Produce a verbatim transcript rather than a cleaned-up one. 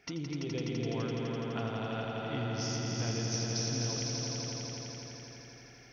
deviate anymore uh, is that it's snowing.